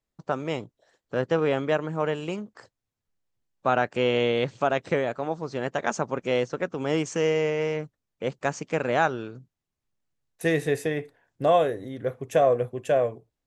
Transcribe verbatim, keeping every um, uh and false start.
también. Entonces te voy a enviar mejor el link para que, para que vea cómo funciona esta casa, porque eso que tú me dices es casi que real. Sí, sí, sí. No, y lo he escuchado, lo he escuchado.